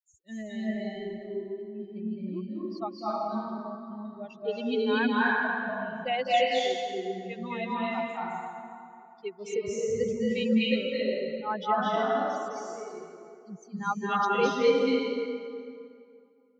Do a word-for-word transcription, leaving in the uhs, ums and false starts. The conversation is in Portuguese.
Eh, eu entendo, só que não eu acho que eliminar os testes de psicologia não é eficaz, porque você precisa de um meio termo. Não adianta você ensinar durante três meses